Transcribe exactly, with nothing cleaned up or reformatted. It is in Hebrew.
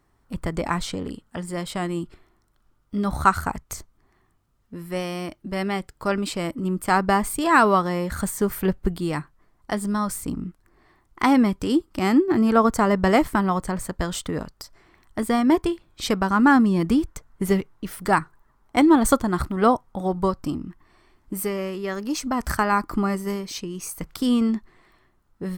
את הדעה שלי, על זה שאני נוכחת. ובאמת, כל מי שנמצא בעשייה הוא הרי חשוף לפגיעה. אז מה עושים? האמת היא, כן, אני לא רוצה לבלף ואני לא רוצה לספר שטויות. אז האמת היא שברמה המיידית זה יפגע. אין מה לעשות, אנחנו לא רובוטים. זה ירגיש בהתחלה כמו איזושהי סכין,